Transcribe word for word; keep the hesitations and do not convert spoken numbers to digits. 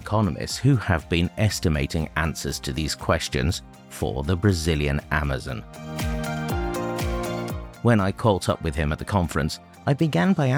economists who have been estimating answers to these questions for the Brazilian Amazon. When I caught up with him at the conference, I began by